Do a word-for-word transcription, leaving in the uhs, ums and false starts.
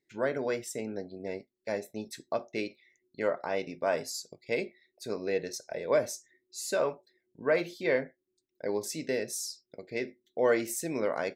right away saying that you guys need to update your iDevice, okay, to the latest iOS. So right here, I will see this, okay, or a similar icon